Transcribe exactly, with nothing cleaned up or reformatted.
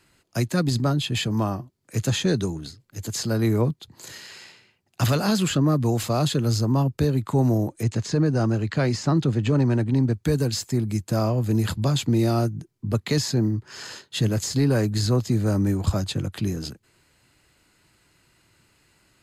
הייתה בזמן ששמע את השדוז, את הצלליות, אבל אז הוא שמע בהופעה של הזמר פרי קומו את הצמד האמריקאי סנטו וג'וני מנגנים בפדל סטיל גיטר, ונכבש מיד בקסם של הצליל האקזוטי והמיוחד של הכלי הזה.